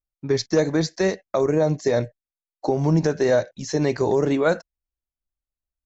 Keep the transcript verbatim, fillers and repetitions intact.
Besteak beste, aurrerantzean Komunitatea izeneko orri bat